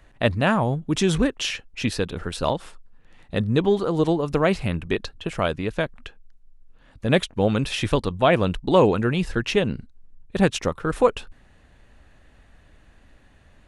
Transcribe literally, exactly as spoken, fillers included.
And now, which is which? She said to herself, and nibbled a little of the right-hand bit to try the effect. The next moment she felt a violent blow underneath her chin. It had struck her foot.